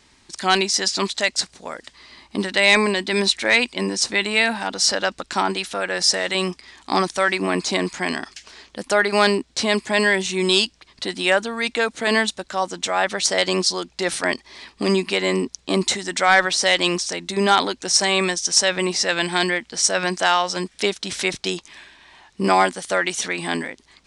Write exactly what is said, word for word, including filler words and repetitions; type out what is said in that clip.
with Conde Systems Tech Support. And today I'm going to demonstrate in this video how to set up a Conde photo setting on a thirty-one ten printer. The thirty-one ten printer is unique to the other Ricoh printers because the driver settings look different. When you get in into the driver settings, they do not look the same as the seventy-seven hundred, the seven thousand, fifty fifty, nor the thirty-three hundred.